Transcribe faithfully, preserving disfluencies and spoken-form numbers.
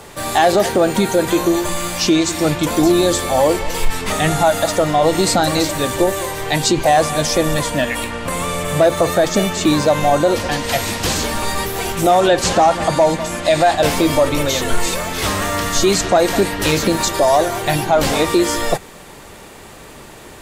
As of twenty twenty-two, she is twenty-two years old and her astrology sign is Virgo and she has Russian nationality. By profession, she is a model and actress. Now let's talk about Eva Elfie body measurements. She is five feet eight inches tall and her weight is